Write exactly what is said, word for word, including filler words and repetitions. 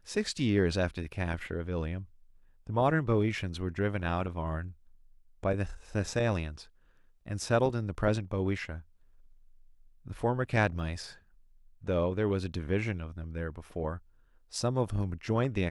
Sixty years after the capture of Ilium, the modern Boeotians were driven out of Arne by the Thessalians and settled in the present Boeotia, the former Cadmeis, though there was a division of them there before, some of whom joined the